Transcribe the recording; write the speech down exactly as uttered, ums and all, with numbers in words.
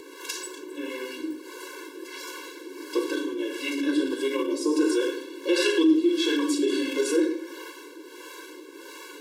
טוב, תכף אני אגיד איך שהם מבינו לעשות את זה, איך הם בודקים שהם מצליחים בזה.